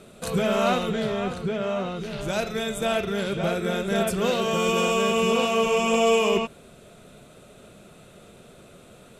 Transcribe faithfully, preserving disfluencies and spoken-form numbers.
ذره ذره بدنت رو